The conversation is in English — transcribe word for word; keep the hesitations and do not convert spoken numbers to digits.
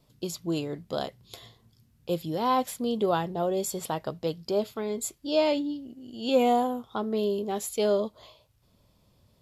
it's weird, but if you ask me, do I notice it's like a big difference? Yeah, yeah. I mean, I still,